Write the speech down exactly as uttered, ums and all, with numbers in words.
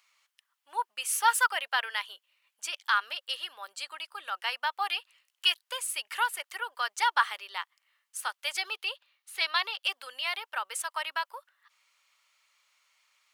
ମୁଁ ବିଶ୍ୱାସ କରିପାରୁନାହିଁ ଯେ ଆମେ ଏହି ମଞ୍ଜିଗୁଡ଼ିକୁ ଲଗାଇବା ପରେ କେତେ ଶୀଘ୍ର ସେଥିରୁ ଗଜା ବାହାରିଲା। ସତେ ଯେମିତି ସେମାନେ ଏ ଦୁନିଆରେ ପ୍ରବେଶ କରିବାକୁ